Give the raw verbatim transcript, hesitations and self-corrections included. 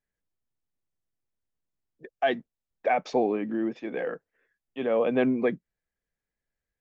I absolutely agree with you there. You know, and then like